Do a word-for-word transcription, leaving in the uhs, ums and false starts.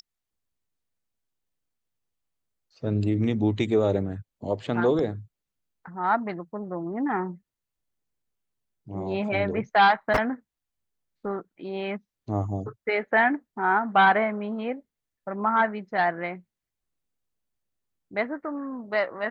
संजीवनी बूटी के बारे में ऑप्शन हाँ। दोगे? हाँ बिल्कुल दूंगी ना। हाँ, ये है ऑप्शन दो। विशासन, सु, ये हाँ हाँ। सुशेषण, हाँ बारह मिहिर और महाविचार्य। वैसे तुम वै, वैसे